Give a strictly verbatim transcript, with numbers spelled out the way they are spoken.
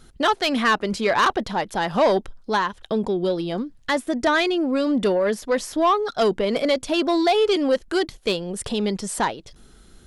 "Nothing happened to your appetites, I hope," laughed Uncle William, as the dining room doors were swung open and a table laden with good things came into sight.